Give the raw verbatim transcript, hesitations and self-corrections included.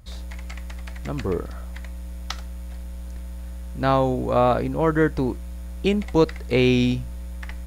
number. Now, uh, in order to input a